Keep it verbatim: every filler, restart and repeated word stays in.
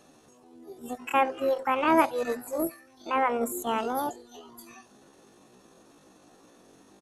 zikabwirwa n'Ababiligi n'Abamisiyoneri.